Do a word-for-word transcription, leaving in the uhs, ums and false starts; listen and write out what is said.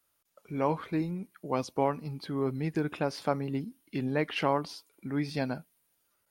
Laughlin was born into a middle-class family in Lake Charles, Louisiana.